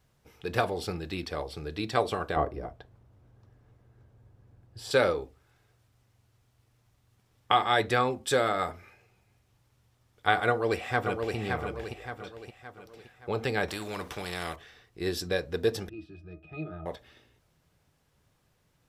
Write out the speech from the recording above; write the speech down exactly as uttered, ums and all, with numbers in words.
The devil's in the details, and the details aren't out yet. So, I, I don't, uh, I, I don't really have an opinion. Have an really have an really have an opinion. One thing I do want to point out is that the bits and pieces that came out